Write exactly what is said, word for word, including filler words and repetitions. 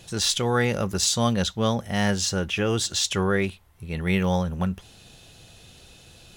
the story of the song as well as uh, Joe's story. You can read it all in one place.